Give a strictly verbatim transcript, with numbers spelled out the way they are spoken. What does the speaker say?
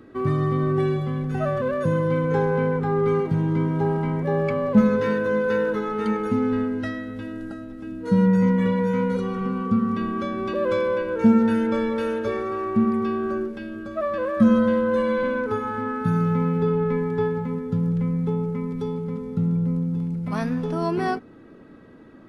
Cuando me